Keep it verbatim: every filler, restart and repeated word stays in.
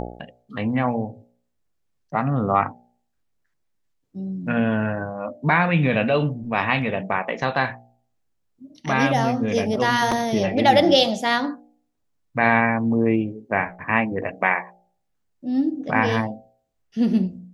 Đánh nhau toán là loạn. Ừ. Ờ, ba mươi người đàn ông và hai người đàn bà, tại sao ta? Ai biết ba mươi đâu, người thì đàn người ông ta thì là biết cái đâu đánh gì? ghen làm sao? Ba mươi và hai người đàn bà. Ừ, đánh ba hai. ghen.